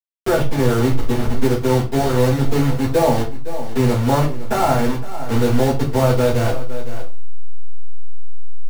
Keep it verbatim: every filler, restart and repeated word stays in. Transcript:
discretionary, you know, to get a bill for, and the things you don't, in a month's time, and then multiply by that.